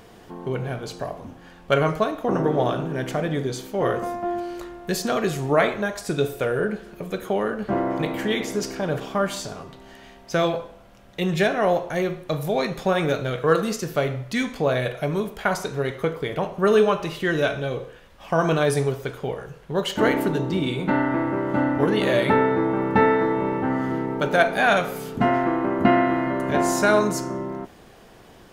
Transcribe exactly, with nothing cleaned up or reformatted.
we wouldn't have this problem. But if I'm playing chord number one and I try to do this fourth, this note is right next to the third of the chord, and it creates this kind of harsh sound. So in general, I avoid playing that note, or at least if I do play it, I move past it very quickly. I don't really want to hear that note harmonizing with the chord. It works great for the D or the A, but that F, it sounds